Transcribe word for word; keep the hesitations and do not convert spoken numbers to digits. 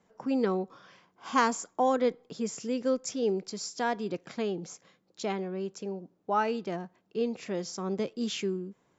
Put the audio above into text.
Aquino has ordered his legal team to study the claims, generating wider interest on the issue.